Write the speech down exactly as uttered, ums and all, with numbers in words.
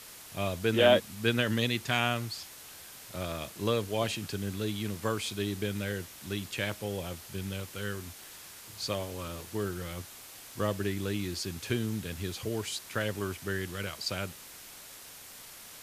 Uh, been yeah. there, been there many times. Uh, love Washington and Lee University. Been there at Lee Chapel. I've been out there and saw uh, where uh, Robert E. Lee is entombed, and his horse Traveler is buried right outside